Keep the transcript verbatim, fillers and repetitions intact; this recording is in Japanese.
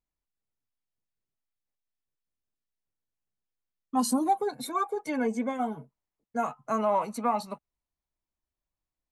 まあ、小学、小学っていうのは一番、な、あの、一番その